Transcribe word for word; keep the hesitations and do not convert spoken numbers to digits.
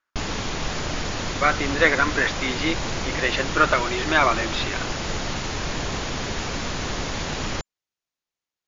Va tindre gran prestigi i creixent protagonisme a València.